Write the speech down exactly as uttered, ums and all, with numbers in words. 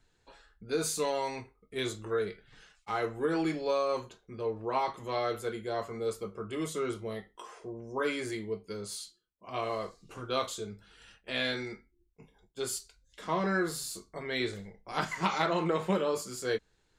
This song is great. I really loved the rock vibes that he got from this. The producers went crazy with this uh, production. And just Connor's amazing. I, I don't know what else to say.